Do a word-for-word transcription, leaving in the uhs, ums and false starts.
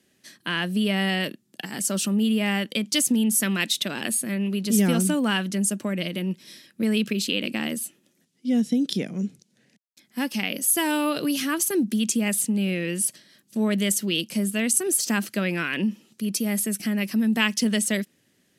uh, via uh, social media. It just means so much to us, and we just yeah. feel so loved and supported and really appreciate it, guys. Yeah, thank you. Okay, so we have some B T S news for this week because there's some stuff going on. B T S is kind of coming back to the surface.